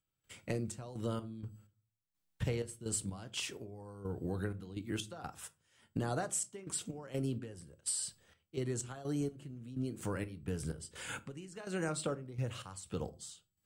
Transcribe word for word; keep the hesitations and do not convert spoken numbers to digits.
and tell them, pay us this much or we're going to delete your stuff. Now, that stinks for any business. It is highly inconvenient for any business. But these guys are now starting to hit hospitals.